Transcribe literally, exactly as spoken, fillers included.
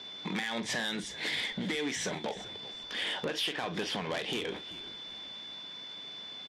mountains. Very simple. Let's check out this one right here.